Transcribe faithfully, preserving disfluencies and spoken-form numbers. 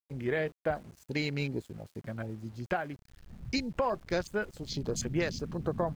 in diretta, in streaming, sui nostri canali digitali, in podcast sul sito s b s punto com